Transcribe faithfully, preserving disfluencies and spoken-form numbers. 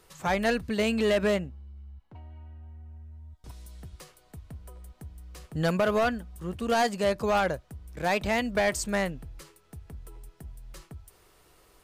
Final playing eleven. Number one, Ruturaj Gaikwad, right hand batsman.